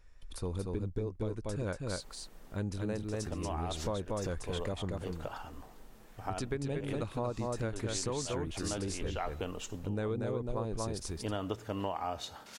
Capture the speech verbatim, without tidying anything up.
The hospital had been built by the Turks and an entity managed by the Turkish government. It had been meant for the hardy Turkish soldiery to sleep in, and there were no appliances.